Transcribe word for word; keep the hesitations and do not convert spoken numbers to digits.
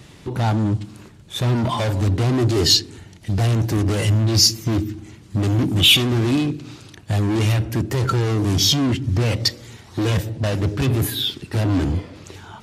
Come some of the damages done to the administrative machinery, and we have to tackle the huge debt left by the previous government.